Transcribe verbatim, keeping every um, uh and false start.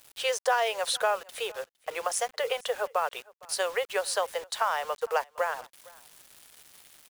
She is dying of scarlet fever, and you must enter into her body, so rid yourself in time of the Black Ram.